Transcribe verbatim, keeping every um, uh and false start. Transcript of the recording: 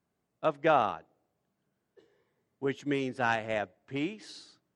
of God, which means I have peace